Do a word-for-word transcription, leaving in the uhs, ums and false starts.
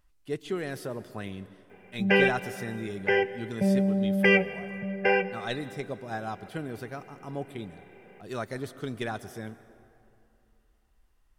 Get your ass out of plane and get out to San Diego. You're going to sit with me for a while. Now, I didn't take up that opportunity. I was like, I- I'm okay now. Like, I just couldn't get out to San